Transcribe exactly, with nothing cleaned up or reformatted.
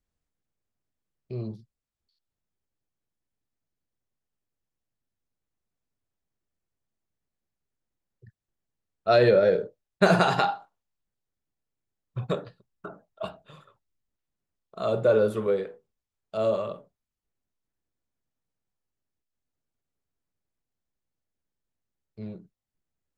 مم. ايوه ايوه. اه بتاع الأشربية. اه اه.